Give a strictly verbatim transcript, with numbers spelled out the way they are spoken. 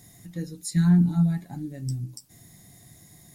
der sozialen Arbeit Anwendung.